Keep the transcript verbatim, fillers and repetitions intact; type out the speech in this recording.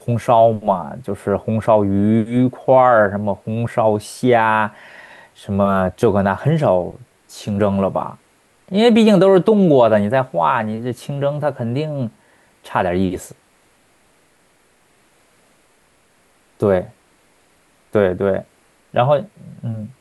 红烧嘛，就是红烧鱼鱼块儿，什么红烧虾，什么这个那，很少清蒸了吧？因为毕竟都是冻过的，你再化，你这清蒸它肯定差点意思。对对对，然后嗯